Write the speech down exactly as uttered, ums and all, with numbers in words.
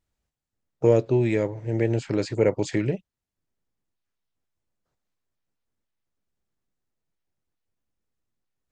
toda tu vida en Venezuela si fuera posible?